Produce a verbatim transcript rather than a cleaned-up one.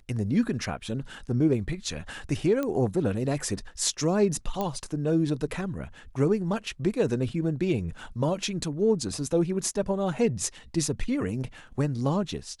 In the new contraption, the moving picture, the hero or villain in Exit strides past the nose of the camera, growing much bigger than a human being, marching towards us as though he would step on our heads, disappearing when largest.